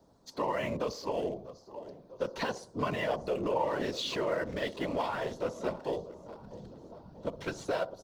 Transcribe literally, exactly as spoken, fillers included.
Storing the soul. The testimony of the Lord is sure, making wise the simple. The precepts